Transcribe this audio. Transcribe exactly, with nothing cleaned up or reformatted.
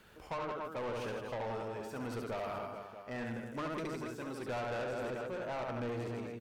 part of fellowship called the Assemblies of God. And one of the things that the Assemblies of God does is they put out amazing